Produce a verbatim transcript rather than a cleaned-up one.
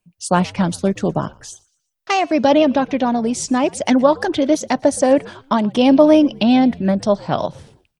slash counselor toolbox. Hi, everybody. I'm Doctor Dawn-Elise Snipes, and welcome to this episode on gambling and mental health.